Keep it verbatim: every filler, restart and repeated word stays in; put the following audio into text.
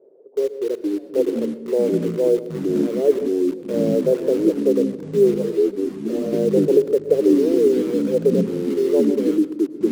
Donc on est très fiers de nous et on remercie les gens qui